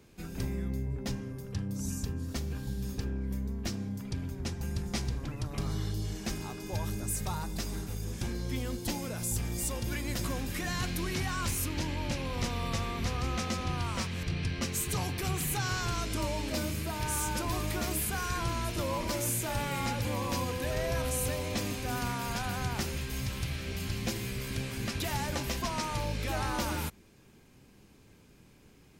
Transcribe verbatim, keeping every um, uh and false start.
Asfalto, pinturas sobre concreto e aço. Estou cansado, estou cansado, sem poder sentar. Quero folga.